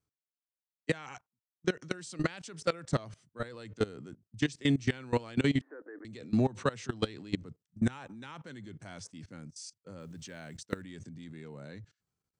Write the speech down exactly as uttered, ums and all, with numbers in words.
Yeah, there there's some matchups that are tough, right? Like the the just in general, I know you said they've been getting more pressure lately, but not not been a good pass defense. Uh, the Jags, thirtieth in D V O A.